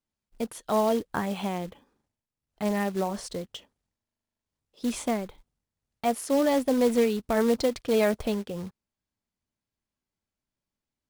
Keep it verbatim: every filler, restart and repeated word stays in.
It's all I had, and I've lost it," he said, as soon as the misery permitted clear thinking.